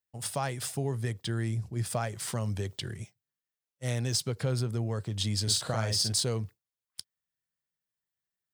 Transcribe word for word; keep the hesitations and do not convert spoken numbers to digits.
don't fight for victory. We fight from victory. And it's because of the work of Jesus Christ. Christ. And so